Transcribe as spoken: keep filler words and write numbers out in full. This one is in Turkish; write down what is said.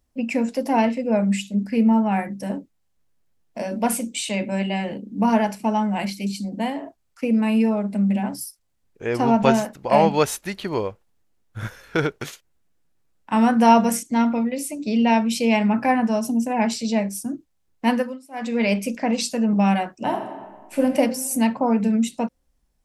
Bir köfte tarifi görmüştüm. Kıyma vardı. Ee, basit bir şey böyle. Baharat falan var işte içinde. Kıymayı yoğurdum biraz. E, bu basit Tavada ama e, basit değil ki bu. ama daha basit ne yapabilirsin ki? İlla bir şey yani makarna da olsa mesela haşlayacaksın. Ben de bunu sadece böyle eti karıştırdım baharatla. Fırın tepsisine koydum. İşte